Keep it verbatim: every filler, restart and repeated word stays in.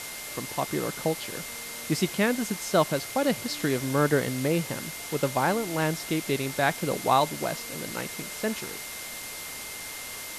from popular culture. You see, Kansas itself has quite a history of murder and mayhem, with a violent landscape dating back to the Wild West in the nineteenth century.